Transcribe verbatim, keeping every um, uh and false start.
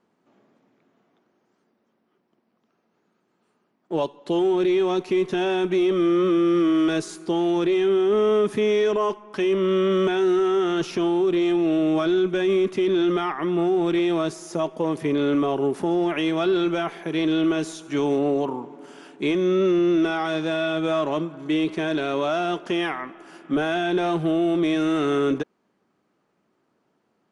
وَالطُّورِ وَكِتَابٍ مَّسْطُورٍ فِي رَقٍّ مَّنشُورٍ وَالْبَيْتِ الْمَعْمُورِ وَالسَّقْفِ الْمَرْفُوعِ وَالْبَحْرِ الْمَسْجُورِ إِنَّ عَذَابَ رَبِّكَ لَوَاقِعٌ مَا لَهُ مِن